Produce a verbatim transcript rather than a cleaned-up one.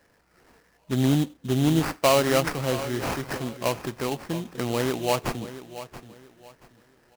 The, mun the municipality also has jurisdiction of the Dauphin and Wayet-Watson.